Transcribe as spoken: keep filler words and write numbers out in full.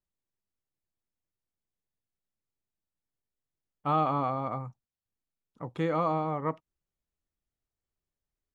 اه اه اه اه اوكي اه اه آه، ربط.